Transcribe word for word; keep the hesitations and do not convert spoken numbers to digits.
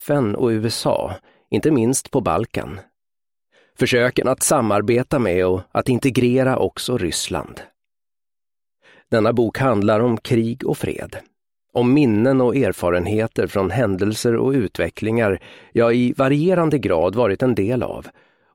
N och U S A, inte minst på Balkan. Försöken att samarbeta med och att integrera också Ryssland. Denna bok handlar om krig och fred. Om minnen och erfarenheter från händelser och utvecklingar jag i varierande grad varit en del av